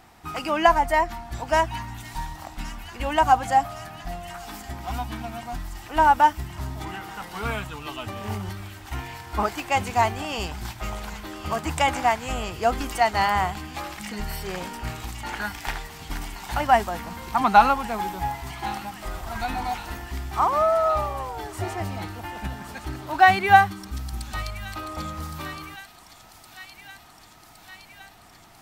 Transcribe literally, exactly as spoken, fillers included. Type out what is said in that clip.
여기 올라가자. 오가. 여기 올라가보자. 올라가봐. 일단 보여야지 올라가지. 응. 어디까지 가니? 어디까지 가니? 여기 있잖아. 그렇지. 자. 아이고 아이고 아이고. 한번 날라보자 우리도. 자, 날라가. 어우 세상에. 오가 이리 와.